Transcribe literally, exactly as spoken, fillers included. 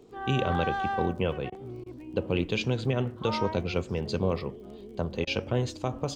i Ameryki Południowej. Do politycznych zmian doszło także w Międzymorzu. Tamtejsze państwa pasowały